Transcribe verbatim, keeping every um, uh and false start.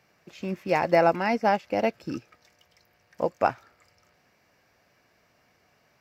tinha enfiado ela mais, acho que era aqui. Opa!